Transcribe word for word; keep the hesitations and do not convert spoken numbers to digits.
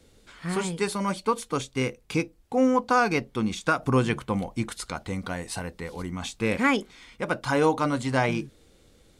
はい、そしてその一つとして結婚をターゲットにしたプロジェクトもいくつか展開されておりまして、はい、やっぱり多様化の時代、